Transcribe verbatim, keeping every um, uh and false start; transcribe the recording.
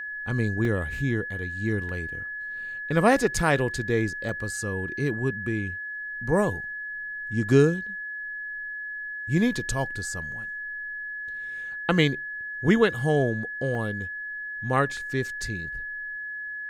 I mean, we are here at a year later. And if I had to title today's episode, it would be, Bro, you good? You need to talk to someone. I mean, we went home on March fifteenth,